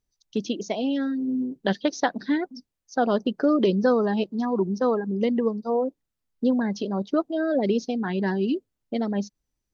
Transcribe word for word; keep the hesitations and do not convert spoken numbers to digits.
thì chị sẽ ờ, đặt khách sạn khác, sau đó thì cứ đến giờ là hẹn nhau đúng giờ là mình lên đường thôi. Nhưng mà chị nói trước nhá là đi xe máy đấy, nên là mày